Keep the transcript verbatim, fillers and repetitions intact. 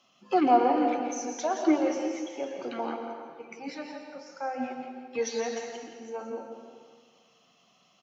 І маленький сучасний російський автомат, який же випускає Іжевський завод.